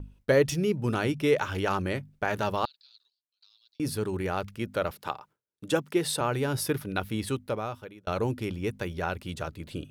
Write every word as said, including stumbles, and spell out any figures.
پیٹھنی بُنائی کے احیاء میں پیداوار کا رخ برآمدی ضروریات کی طرف تھا جبکہ ساڑیاں صرف نفیس الطبع خریداروں کے لیے تیار کی جاتی تھیں۔